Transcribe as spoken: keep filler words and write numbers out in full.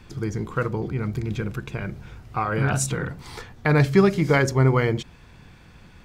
So these incredible, you know, I'm thinking Jennifer Kent, Ari Aster. And I feel like you guys went away and